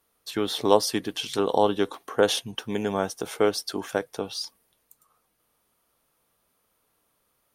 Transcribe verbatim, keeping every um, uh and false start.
Use lossy digital audio compression to minimize the first two factors.